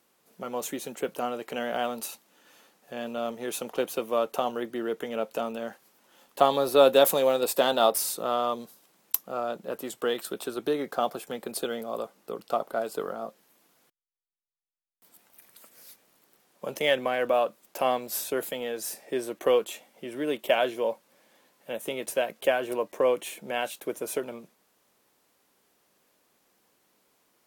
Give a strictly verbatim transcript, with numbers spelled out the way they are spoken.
my most recent trip down to the Canary Islands. And um, here's some clips of uh, Tom Rigby ripping it up down there. Tom was uh, definitely one of the standouts um, uh, at these breaks, which is a big accomplishment considering all the, the top guys that were out. One thing I admire about Tom's surfing is his approach. He's really casual, and I think it's that casual approach matched with a certain